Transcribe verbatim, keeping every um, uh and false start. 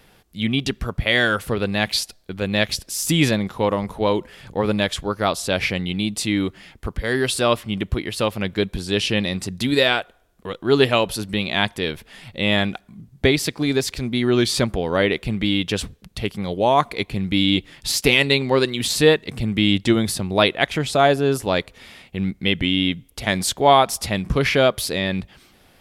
you need to prepare for the next the next season, quote unquote, or the next workout session. You need to prepare yourself. You need to put yourself in a good position. And to do that, what really helps is being active. And basically, this can be really simple, right? It can be just taking a walk. It can be standing more than you sit. It can be doing some light exercises like in maybe ten squats, ten push-ups, and